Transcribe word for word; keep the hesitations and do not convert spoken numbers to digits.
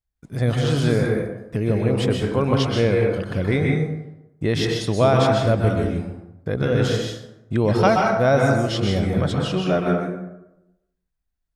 אני חושב שזה, תראי, אומרים שבכל משבר כלכלי, יש צורה של דאבל, בסדר? יש יו אחת, ואז יו שנייה. מה שחשוב להבין.